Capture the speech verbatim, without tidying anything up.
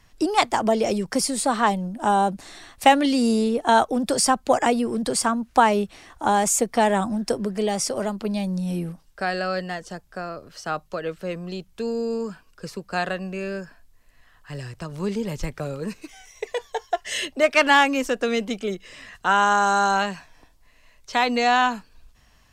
Ingat tak balik Ayu kesusahan uh, family uh, untuk support Ayu untuk sampai uh, sekarang untuk bergelar seorang penyanyi Ayu? Kalau nak cakap support dari family tu, kesukaran dia, alah tak boleh lah cakap. Dia akan nangis automatically. Uh, macam mana lah?